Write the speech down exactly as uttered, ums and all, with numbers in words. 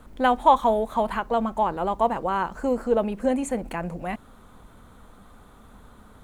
แล้วพอเขาเขาทักเรามาก่อนแล้วเราก็แบบว่าคือคือเรามีเพื่อนที่สนิทกันถูกไหม